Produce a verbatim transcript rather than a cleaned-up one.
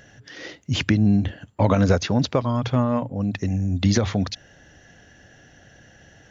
Ich bin Organisationsberater und in dieser Funktion